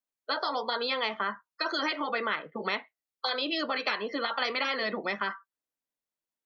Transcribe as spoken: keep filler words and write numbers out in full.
แล้วตกลงตอนนี้ยังไงคะก็คือให้โทรไปใหม่ถูกไหมตอนนี้คือบริการนี้คือรับอะไรไม่ได้เลยถูกไหมคะ